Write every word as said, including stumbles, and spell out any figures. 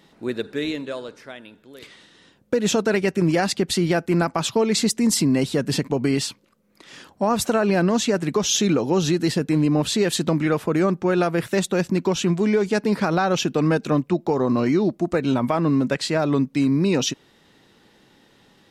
with a billion dollar training blitz. Περισσότερα για την διάσκεψη για την απασχόληση στην συνέχεια της εκπομπής. Ο Αυστραλιανός Ιατρικός Σύλλογος ζήτησε την δημοσίευση των πληροφοριών που έλαβε χθες το Εθνικό Συμβούλιο για την χαλάρωση των μέτρων του κορονοϊού, που περιλαμβάνουν μεταξύ άλλων τη μείωση